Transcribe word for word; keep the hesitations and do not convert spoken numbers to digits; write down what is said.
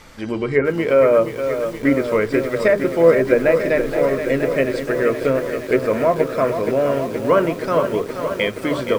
Well, here, let me uh, read this for you. It says, Fantastic Four is a nineteen ninety-four independent superhero film based on Marvel Comics alone, running comic book, and features the